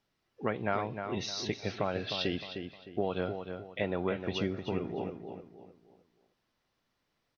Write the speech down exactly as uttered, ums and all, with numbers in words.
Right now is signified as sheep, water, and a refuge for the world.